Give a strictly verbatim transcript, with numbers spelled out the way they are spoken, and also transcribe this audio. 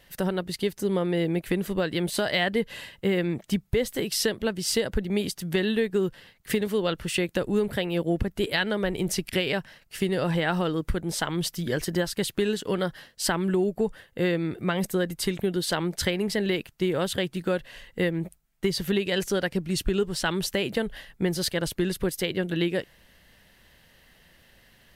efterhånden har beskæftiget mig med, med kvindefodbold, jamen så er det øh, de bedste eksempler, vi ser på de mest vellykkede kvindefodboldprojekter ude omkring i Europa, det er, når man integrerer kvinde- og herreholdet på den samme sti. Altså der skal spilles under samme logo. Øh, mange steder er de tilknyttet samme træningsanlæg. Det er også rigtig godt. Øh, det er selvfølgelig ikke alle steder, der kan blive spillet på samme stadion, men så skal der spilles på et stadion, der ligger